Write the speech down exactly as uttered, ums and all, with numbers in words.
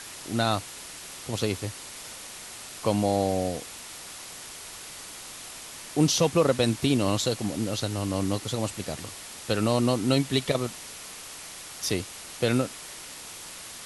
una... ¿Cómo se dice? Como... un soplo repentino, no sé cómo... No sé, no, no, no sé cómo explicarlo. Pero no, no, no implica... Sí, pero no...